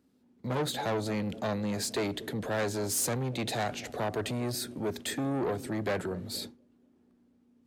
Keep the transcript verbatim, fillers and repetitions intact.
Most housing on the estate comprises semi-detached properties with two or three bedrooms.